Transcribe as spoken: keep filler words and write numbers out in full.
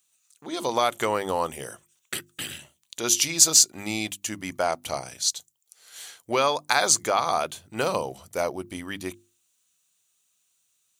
We have a lot going on here. Does Jesus need to be baptized? Well, as God, no, that would be ridiculous.